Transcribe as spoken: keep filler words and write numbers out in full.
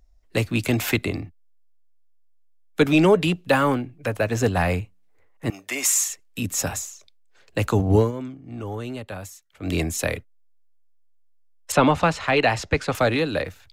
like we can fit in. But we know deep down that that is a lie, and this eats us, like a worm gnawing at us from the inside. Some of us hide aspects of our real life.